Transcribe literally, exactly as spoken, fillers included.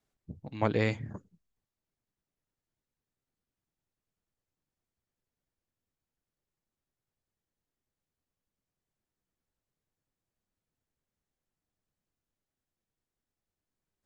امال ايه؟